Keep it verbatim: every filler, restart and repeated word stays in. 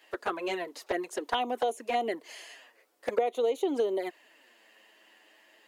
for coming in and spending some time with us again. And congratulations and, and